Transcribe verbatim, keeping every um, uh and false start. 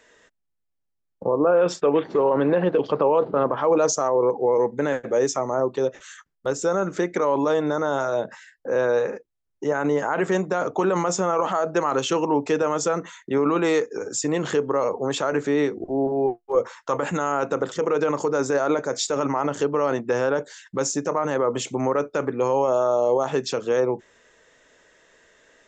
والله يا اسطى بص، هو من ناحيه الخطوات فانا بحاول اسعى ور- وربنا يبقى يسعى معايا وكده. بس انا الفكره والله ان انا آه، يعني عارف انت، كل ما مثلا اروح اقدم على شغل وكده مثلا يقولوا لي سنين خبره ومش عارف ايه و... طب احنا، طب الخبره دي هناخدها ازاي؟ قال لك هتشتغل معانا خبره هنديها لك، بس طبعا هيبقى مش بمرتب اللي هو واحد شغال.